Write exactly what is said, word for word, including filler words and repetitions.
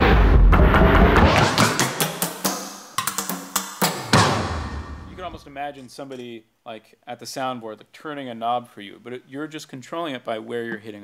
You can almost imagine somebody like at the soundboard like turning a knob for you, but it, you're just controlling it by where you're hitting